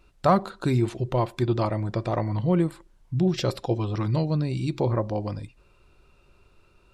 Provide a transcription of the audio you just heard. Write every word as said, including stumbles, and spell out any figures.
Так, Київ упав під ударами татаро-монголів, був частково зруйнований і пограбований.